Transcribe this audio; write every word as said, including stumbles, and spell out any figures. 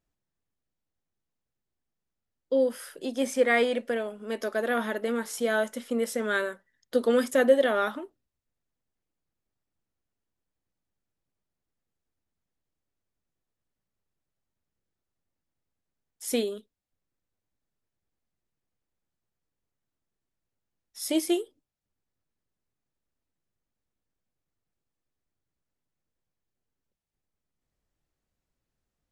Uf, y quisiera ir, pero me toca trabajar demasiado este fin de semana. ¿Tú cómo estás de trabajo? Sí, sí, sí.